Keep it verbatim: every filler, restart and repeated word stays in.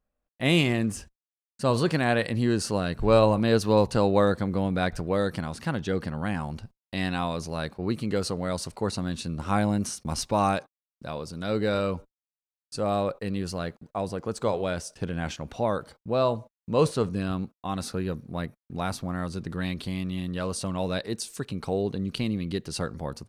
And so I was looking at it, and he was like, well, I may as well tell work I'm going back to work. And I was kind of joking around. And I was like, well, we can go somewhere else. Of course, I mentioned the Highlands, my spot. That was a no-go. So, I, and he was like, I was like, let's go out west, hit a national park. Well, most of them, honestly, like last winter, I was at the Grand Canyon, Yellowstone, all that. It's freaking cold, and you can't even get to certain parts of the